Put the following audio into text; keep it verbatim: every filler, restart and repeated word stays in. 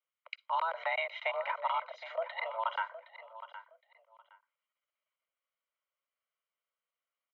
All they think about is food and water.